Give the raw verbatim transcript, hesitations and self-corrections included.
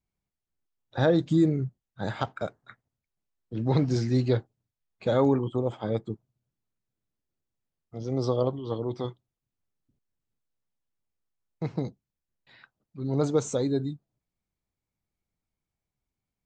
هاري كين هيحقق البوندسليجا كأول بطولة في حياته. عايزين نزغرط له زغروطة. بالمناسبة السعيدة دي